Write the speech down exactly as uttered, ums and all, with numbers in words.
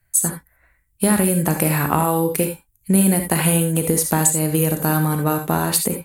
ja rintakehä auki niin, että hengitys pääsee virtaamaan vapaasti